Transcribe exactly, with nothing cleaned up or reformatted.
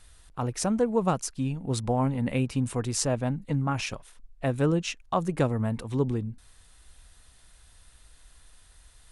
Alexander Głowacki was born in eighteen forty-seven in Maszów, a village of the government of Lublin.